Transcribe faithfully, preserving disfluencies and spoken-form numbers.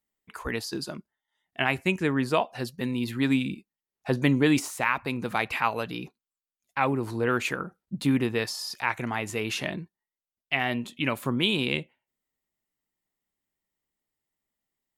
criticism. And I think the result has been these really has been really sapping the vitality out of literature due to this academization. And, you know, for me,